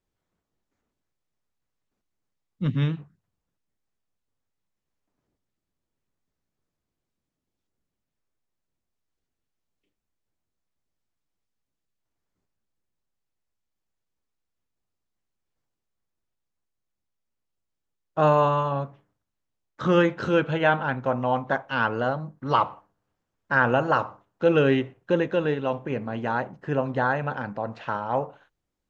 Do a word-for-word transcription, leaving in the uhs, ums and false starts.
อือฮึเอ่อเคยเคยพยายามอ่านก่อนนอนแต่อ่านแล้วหลับอ่านแล้วหลับก็เลยก็เลยก็เลยลองเปลี่ยนมาย้ายคือลองย้ายมาอ่านตอนเช้า